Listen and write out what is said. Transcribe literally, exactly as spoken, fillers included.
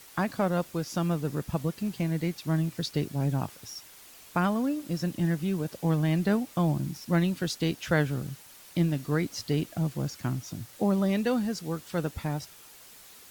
I caught up with some of the Republican candidates running for statewide office. Following is an interview with Orlando Owens, running for state treasurer in the great state of Wisconsin. Orlando has worked for the past